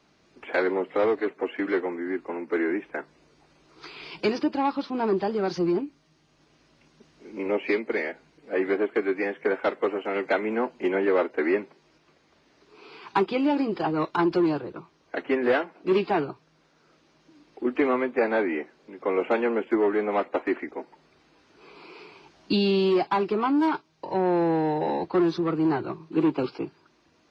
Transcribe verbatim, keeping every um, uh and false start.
Se ha demostrado que es posible convivir con un periodista. ¿En este trabajo es fundamental llevarse bien? No siempre. Hay veces que te tienes que dejar cosas en el camino y no llevarte bien. ¿A quién le ha gritado Antonio Herrero? ¿A quién le ha? Gritado. Últimamente a nadie. Con los años me estoy volviendo más pacífico. ¿Y al que manda o con el subordinado? Grita usted.